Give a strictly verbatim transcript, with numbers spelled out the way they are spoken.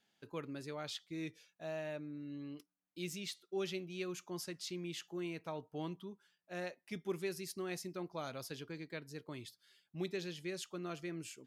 de acordo, mas eu acho que um, existe hoje em dia os conceitos se imiscuem a tal ponto uh, que por vezes isso não é assim tão claro. Ou seja, o que é que eu quero dizer com isto? Muitas das vezes quando nós vemos,